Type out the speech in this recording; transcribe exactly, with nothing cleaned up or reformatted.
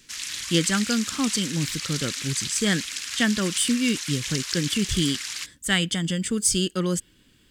也将更靠近莫斯科的补给线，战斗区域也会更具体。在战争初期，俄罗斯